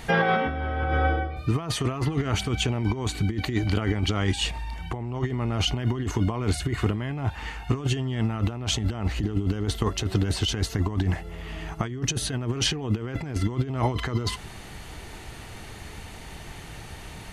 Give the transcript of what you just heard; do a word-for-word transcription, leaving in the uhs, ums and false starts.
Dva su razloga što će nam gost biti Dragan Džajić. Po mnogima naš najbolji fudbaler svih vremena, rođen je na današnji dan hiljadu devetsto četrdeset šeste. godine, a juče se navršilo devetnaest godina od kada su